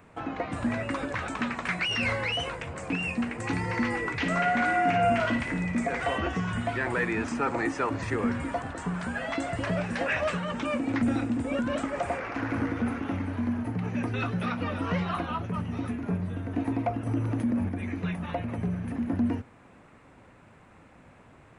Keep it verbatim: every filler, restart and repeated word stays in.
This young lady is suddenly self-assured.